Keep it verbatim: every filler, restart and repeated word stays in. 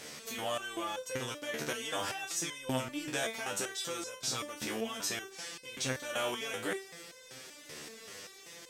If you want to uh, take a look back at that, you don't have to. You won't need that context for this episode, but if you want to, you can check that out. We got a great